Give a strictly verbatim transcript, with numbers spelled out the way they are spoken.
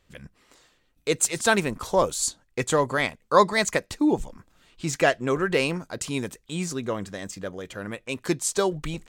even. It's it's not even close. It's Earl Grant. Earl Grant's got two of them. He's got Notre Dame, a team that's easily going to the N C double A tournament and could still beat